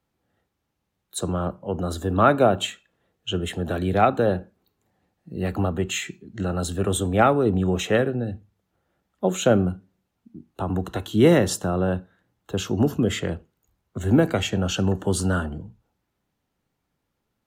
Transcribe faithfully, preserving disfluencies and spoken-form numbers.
co ma od nas wymagać, żebyśmy dali radę, jak ma być dla nas wyrozumiały, miłosierny. Owszem, Pan Bóg taki jest, ale też umówmy się, wymyka się naszemu poznaniu.